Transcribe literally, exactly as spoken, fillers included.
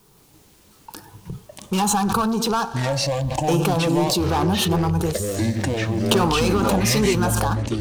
皆さんこんにちは。英会話 YouTuber のひなままです。今日も英語を楽しんでいますか？